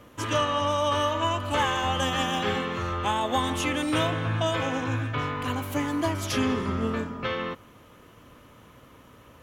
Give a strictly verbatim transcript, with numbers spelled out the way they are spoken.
I want you to know, got a friend that's true.